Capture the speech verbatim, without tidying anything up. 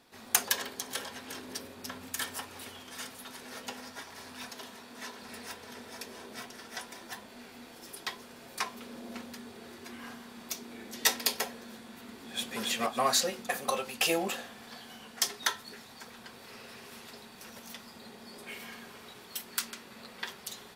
Just pinch them up nicely, haven't got to be killed.